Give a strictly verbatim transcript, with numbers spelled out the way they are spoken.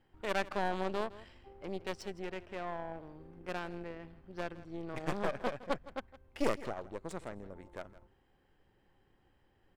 Era comodo e mi piace dire che ho un grande giardino. Chi è Claudia? Cosa fai nella vita?